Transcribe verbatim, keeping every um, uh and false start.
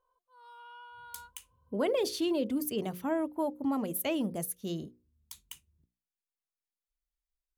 Wannan shi ne dutse na farko kuma mai tsayin gaske.